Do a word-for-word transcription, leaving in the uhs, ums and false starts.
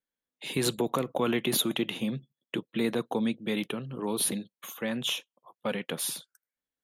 His vocal quality suited him to play the comic baritone roles in French operettas.